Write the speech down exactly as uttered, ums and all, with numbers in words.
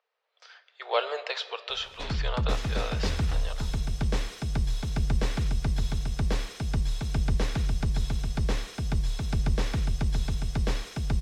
Igualmente exportó su producción a otras ciudades españolas.